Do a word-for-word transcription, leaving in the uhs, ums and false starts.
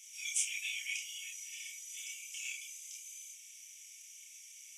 Hopefully they're in line. And, um,